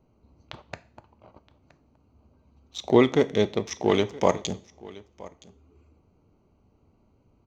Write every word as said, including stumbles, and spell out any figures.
сколько это в школе в парке